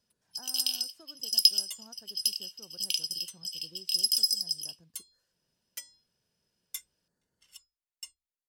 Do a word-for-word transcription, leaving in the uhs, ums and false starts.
아 수업은 제가 또 정확하게 두 시에 수업을 하죠. 그리고 정확하게 네 시에 수업 끝납니다.